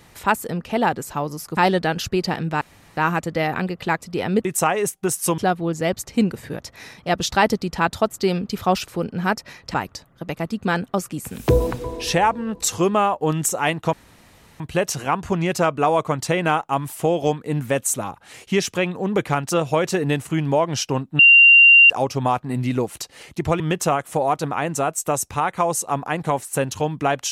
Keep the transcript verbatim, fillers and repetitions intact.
Fass im Keller des Hauses gefunden, Teile dann später im Wald. Da hatte der Angeklagte die Ermittler Polizei ist bis zum wohl selbst hingeführt. Er bestreitet die Tat trotzdem, die Frau gefunden hat. Zeigt Rebecca Diekmann aus Gießen. Scherben, Trümmer und ein komplett ramponierter blauer Container am Forum in Wetzlar. Hier sprengen Unbekannte heute in den frühen Morgenstunden Automaten in die Luft. Die Polizei Mittag vor Ort im Einsatz. Das Parkhaus am Einkaufszentrum bleibt